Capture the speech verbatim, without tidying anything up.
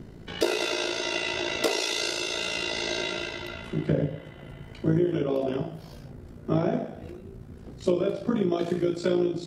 Okay, we're hearing it all now. All right, so that's pretty much a good sounding